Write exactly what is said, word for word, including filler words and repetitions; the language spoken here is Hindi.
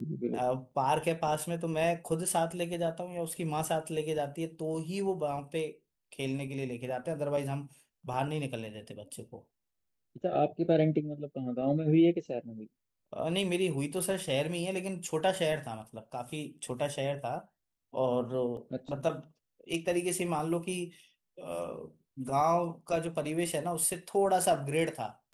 बिल्कुल। पार्क है पास में, तो मैं खुद साथ लेके जाता हूँ या उसकी माँ साथ लेके जाती है, तो ही वो वहां पे खेलने के लिए लेके जाते हैं, अदरवाइज हम बाहर नहीं निकलने देते बच्चे को। अच्छा, आपकी पेरेंटिंग मतलब कहाँ, गाँव में हुई है कि शहर में हुई? अ, नहीं, मेरी हुई तो सर शहर में ही है, लेकिन छोटा शहर था, मतलब काफी छोटा शहर था। और अ, अच्छा। मतलब एक तरीके से मान लो कि गांव का जो परिवेश है ना, उससे थोड़ा सा अपग्रेड था।